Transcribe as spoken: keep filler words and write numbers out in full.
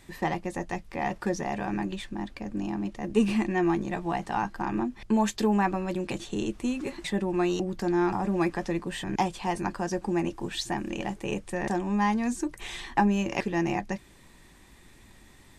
felekezetekkel közelről megismerkedni, amit eddig nem annyira volt alkalmam. Most Rómában vagyunk egy hétig, és a római úton a római katolikus egyháznak az ökumenikus szemléletét tanulmányozzuk, ami külön érdekes.